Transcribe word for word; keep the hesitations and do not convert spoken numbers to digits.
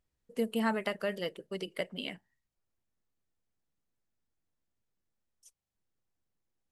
क्योंकि हाँ बेटा कर लेती हूँ, कोई दिक्कत नहीं है।